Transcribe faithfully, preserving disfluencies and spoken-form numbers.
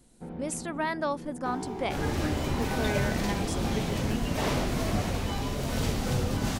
Mister Randolph has gone to bed, the courier announced rigidly.